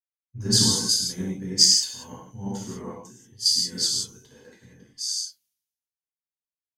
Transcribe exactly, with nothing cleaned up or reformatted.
This one is mainly based on all throughout the Insidious with the Dead candies.